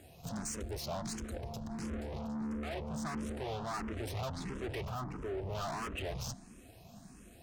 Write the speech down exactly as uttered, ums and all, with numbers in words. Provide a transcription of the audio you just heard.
for this obstacle. I like this obstacle a lot because it helps people get comfortable with more objects.